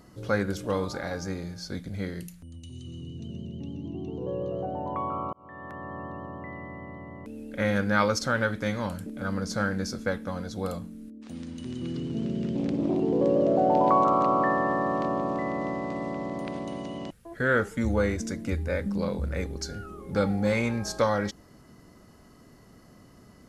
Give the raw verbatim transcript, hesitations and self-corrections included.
play this rose as is so you can hear it. And now let's turn everything on. And I'm gonna turn this effect on as well. Here are a few ways to get that glow in Ableton. The main start is